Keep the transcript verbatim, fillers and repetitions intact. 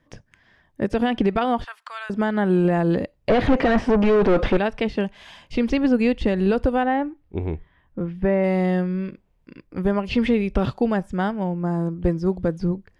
לצורך העניין, כי דיברנו עכשיו כל הזמן על, על איך להיכנס לזוגיות, או תחילת קשר, שימצאים בזוגיות שלא טובה להם, ו... ומרגישים שהתרחקו מעצמם, או מהבן זוג, בת זוג.